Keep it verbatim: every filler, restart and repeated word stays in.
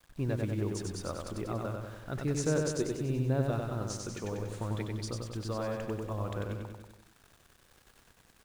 He never yields himself to the other, and he asserts that he never has the joy of finding himself desired with ardour equal.